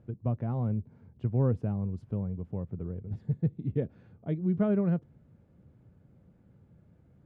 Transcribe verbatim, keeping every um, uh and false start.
that Buck Allen, Javoris Allen, was filling before for the Ravens. yeah, I, we probably don't have